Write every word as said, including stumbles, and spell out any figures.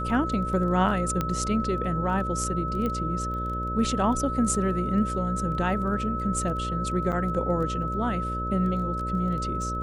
Accounting for the rise of distinctive and rival city deities, we should also consider the influence of divergent conceptions regarding the origin of life in mingled communities.